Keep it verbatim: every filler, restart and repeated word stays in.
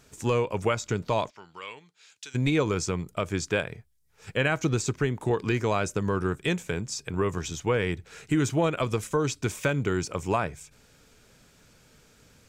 flow of Western thought from Rome to the nihilism of his day. And after the Supreme Court legalized the murder of infants in Roe versus Wade, he was one of the first defenders of life.